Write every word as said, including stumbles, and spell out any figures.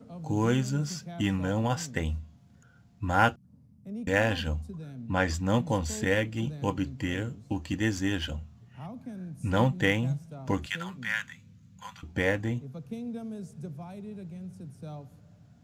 coisas e não as têm. Matam, invejam, mas não conseguem obter o que desejam. Não têm porque não pedem. Quando pedem,